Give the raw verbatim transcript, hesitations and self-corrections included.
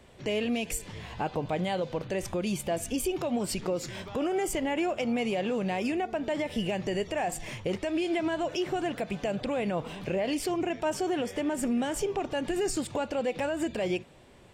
Telmex, acompañado por tres coristas y cinco músicos, con un escenario en media luna y una pantalla gigante detrás. El también llamado hijo del Capitán Trueno realizó un repaso de los temas más importantes de sus cuatro décadas de trayectoria